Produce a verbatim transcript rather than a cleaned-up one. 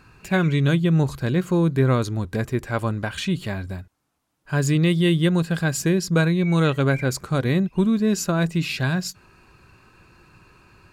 تمرینای مختلف و دراز مدت توانبخشی کردن. هزینه یه متخصص برای مراقبت از کارن حدود ساعتی شصت